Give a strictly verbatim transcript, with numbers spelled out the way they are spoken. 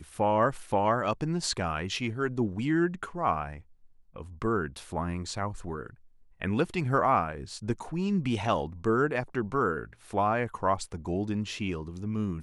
Far, far up in the sky, she heard the weird cry of birds flying southward, and lifting her eyes, the queen beheld bird after bird fly across the golden shield of the moon.